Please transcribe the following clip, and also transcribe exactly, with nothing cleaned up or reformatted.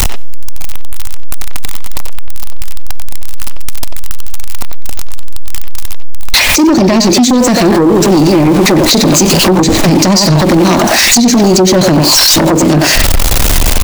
先不很扎实，听说在韩国，如果说你一人这种是种鸡腿，功夫是很扎实、很后背靠的，其实说你已经是很有后劲了。